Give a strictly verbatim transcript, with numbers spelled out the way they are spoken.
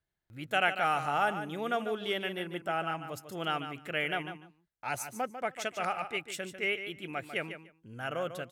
वितरकाः न्यूनमूल्येन निर्मितानां वस्तूनां विक्रयणम् अस्मत्पक्षतः अपेक्षन्ते इति मह्यं न रोचते।